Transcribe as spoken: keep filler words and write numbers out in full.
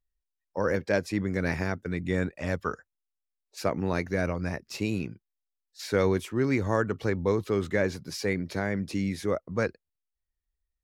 or if that's even going to happen again ever. Something like that on that team. So it's really hard to play both those guys at the same time, T. So, but